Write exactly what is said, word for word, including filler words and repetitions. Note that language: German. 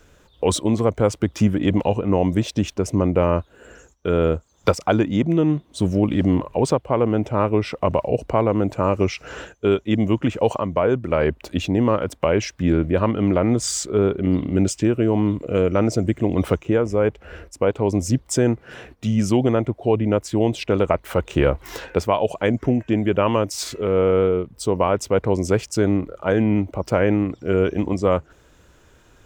aus unserer Perspektive eben auch enorm wichtig, dass man da, äh, dass alle Ebenen, sowohl eben außerparlamentarisch, aber auch parlamentarisch, äh, eben wirklich auch am Ball bleibt. Ich nehme mal als Beispiel, wir haben im Landes, äh, im Ministerium äh, Landesentwicklung und Verkehr seit zweitausendsiebzehn die sogenannte Koordinationsstelle Radverkehr. Das war auch ein Punkt, den wir damals äh, zur Wahl zweitausendsechzehn allen Parteien äh, in unser